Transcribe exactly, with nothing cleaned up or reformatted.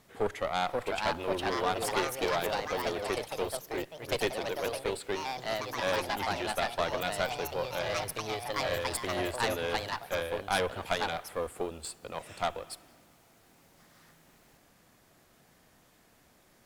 Portrait app, Portrait which app, had an audio landscape view but related to full screen, rotated it with full screen. Um, um, you can use that flag, and that's actually what uh, has been used in the, uh, been used in the uh, I O Companion app for phones, but not for tablets.